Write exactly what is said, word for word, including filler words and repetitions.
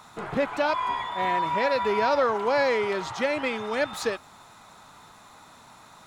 Picked up and headed the other way is Jamie Wimsett.